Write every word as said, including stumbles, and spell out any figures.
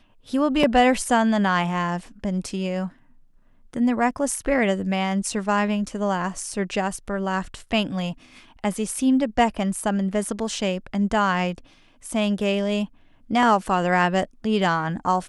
He will be a better son than I have been to you." Then the reckless spirit of the man surviving to the last, Sir Jasper laughed faintly as he seemed to beckon some invisible shape, and died, saying gaily, "Now, Father Abbot, lead on. I'll